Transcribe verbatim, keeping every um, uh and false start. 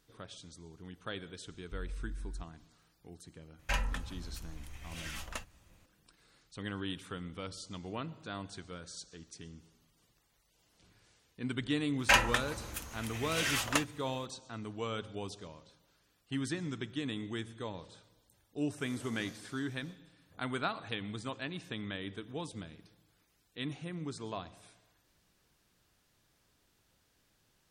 questions, Lord, and we pray that this would be a very fruitful time altogether. In Jesus' name, amen. So I'm going to read from verse number one down to verse eighteen. In the beginning was the Word, and the Word was with God, and the Word was God. He was in the beginning with God. All things were made through him, and without him was not anything made that was made. In him was life,